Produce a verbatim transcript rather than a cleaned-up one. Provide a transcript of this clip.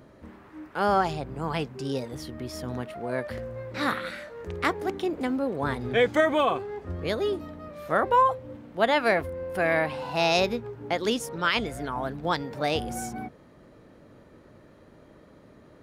Oh, I had no idea this would be so much work. Ah, applicant number one. Hey, Furball! Really? Furball? Whatever, Furhead. At least mine isn't all in one place.